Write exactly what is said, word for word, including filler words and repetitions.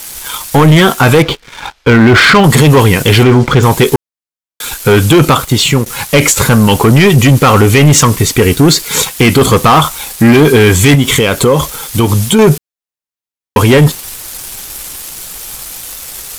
en lien avec euh, le chant grégorien. Et je vais vous présenter euh, deux partitions extrêmement connues. D'une part, le Veni Sancte Spiritus, et d'autre part, le euh, Veni Creator. Donc deux grégoriennes